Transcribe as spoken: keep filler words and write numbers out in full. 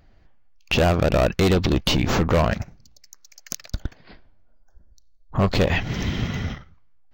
java.awt for drawing. Okay.